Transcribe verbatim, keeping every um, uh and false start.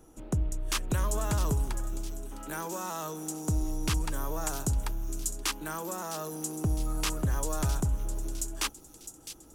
Now wow, now wow, now wow, now wow, now wow.